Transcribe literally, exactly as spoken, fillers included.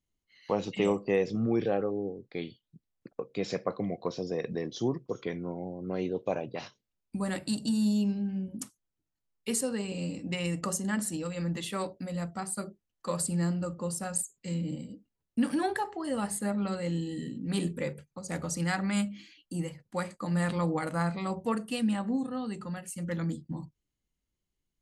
Por eso te digo que es muy raro que, que sepa como cosas de- del sur, porque no, no he ido para allá. Bueno, y, y, mm, eso de, de cocinar, sí, obviamente yo me la paso cocinando cosas. Eh, nu- nunca puedo hacerlo del meal prep, o sea, cocinarme y después comerlo, guardarlo, porque me aburro de comer siempre lo mismo.